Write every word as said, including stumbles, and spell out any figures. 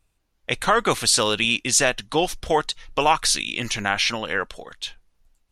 A cargo facility is at Gulfport Biloxi International Airport.